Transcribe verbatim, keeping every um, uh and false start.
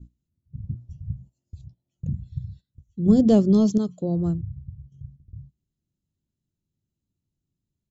Мы давно знакомы.